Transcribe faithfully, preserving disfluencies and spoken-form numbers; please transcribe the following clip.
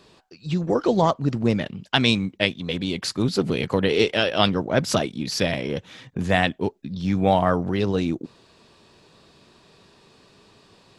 You work a lot with women. I mean, uh, maybe exclusively, according to, uh, on your website, you say that you are really